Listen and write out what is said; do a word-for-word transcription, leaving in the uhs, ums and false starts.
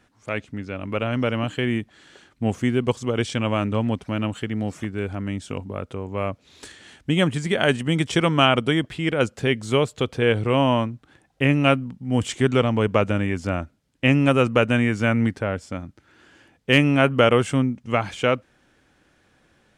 فک میزنم. برای همین برای من خیلی مفیده، بخصوص برای شنونده ها مطمئنم خیلی مفیده همه این صحبت ها. و میگم چیزی که عجیبه این که چرا مردای پیر از تگزاس تا تهران اینقدر مشکل دارن با بدن یه زن، اینقدر از بدن یه زن میترسن، اینقدر براشون وحشت.